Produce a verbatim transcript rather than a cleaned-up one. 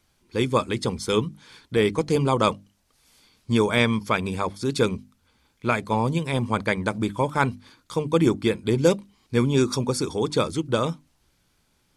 lấy vợ lấy chồng sớm để có thêm lao động. Nhiều em phải nghỉ học giữa chừng. Lại có những em hoàn cảnh đặc biệt khó khăn, không có điều kiện đến lớp nếu như không có sự hỗ trợ giúp đỡ.